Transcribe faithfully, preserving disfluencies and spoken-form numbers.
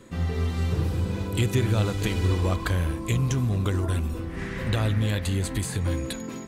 எதிர்காலத்தை உருவாக்க என்றும் உங்களுடன் டால்மியா டிஎஸ்பி சிமெண்ட்.